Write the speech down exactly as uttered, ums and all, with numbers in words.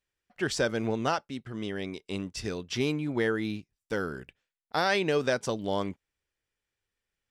Chapter seven will not be premiering until January third. I know that's a long